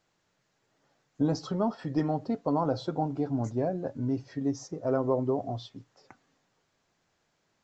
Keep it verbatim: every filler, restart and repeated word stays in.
L'instrument fut démonté pendant la Seconde Guerre mondiale mais fut laissé à l'abandon ensuite.